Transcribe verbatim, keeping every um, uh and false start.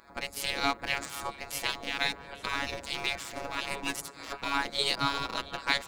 Прийти прежде всего пенсионеры, люди, имеющие инвалидность, и отдыхать